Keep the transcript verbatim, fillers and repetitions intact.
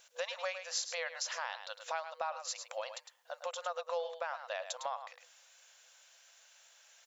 Then he waved the spear in his hand and found the balancing point and put another gold band there to mark it.